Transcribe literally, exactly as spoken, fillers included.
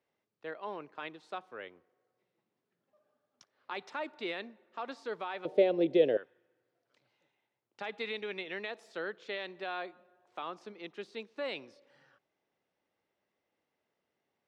their own kind of suffering. I typed in how to survive a family dinner. Typed it into an internet search and uh, found some interesting things.